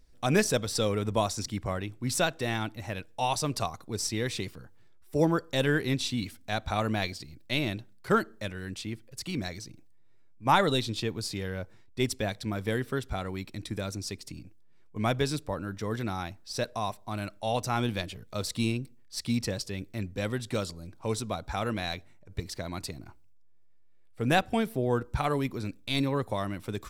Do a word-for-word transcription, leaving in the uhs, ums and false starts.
On this episode of the Boston Ski Party, we sat down and had an awesome talk with Sierra Schaefer, former editor-in-chief at Powder Magazine and current editor-in-chief at Ski Magazine. My relationship with Sierra dates back to my very first Powder Week in two thousand sixteen, when my business partner George and I set off on an all-time adventure of skiing, ski testing, and beverage guzzling hosted by Powder Mag at Big Sky, Montana. From that point forward, Powder Week was an annual requirement for the crew